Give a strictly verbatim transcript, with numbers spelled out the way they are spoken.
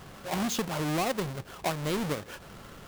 Also by loving our neighbor.